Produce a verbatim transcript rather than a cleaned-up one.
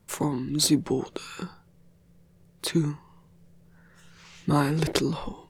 from the border to my little home.